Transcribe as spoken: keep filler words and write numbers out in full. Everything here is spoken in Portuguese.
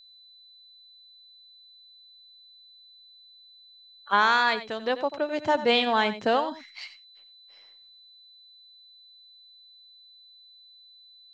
Ah, então deu para aproveitar bem lá, então.